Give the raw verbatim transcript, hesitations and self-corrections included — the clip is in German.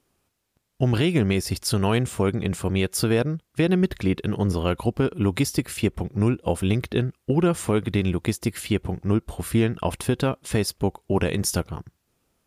Um regelmäßig zu neuen Folgen informiert zu werden, werde Mitglied in unserer Gruppe Logistik vier Punkt null auf LinkedIn oder folge den Logistik vier Punkt null Profilen auf Twitter, Facebook oder Instagram.